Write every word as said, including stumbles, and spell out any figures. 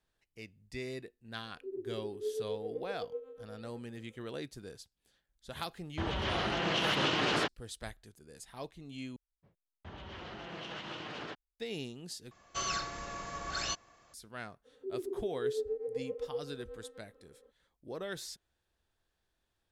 It did not go so well. And I know many of you can relate to this. So how can you apply perspective to this? How can you things around? Of course, the positive perspective. What are